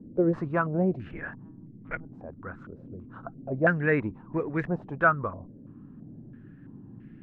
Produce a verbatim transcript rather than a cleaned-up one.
There is a young lady here, Clement said breathlessly. A young lady w- with Mister Dunbar.